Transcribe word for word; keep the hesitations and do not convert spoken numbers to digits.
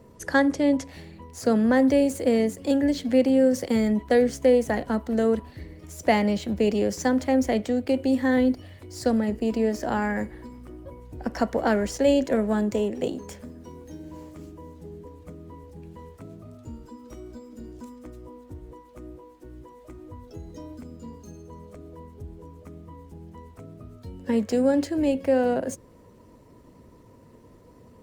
content. So Mondays is English videos and Thursdays I upload Spanish videos. Sometimes I do get behind, so my videos are a couple hours late or one day late. I do want to make a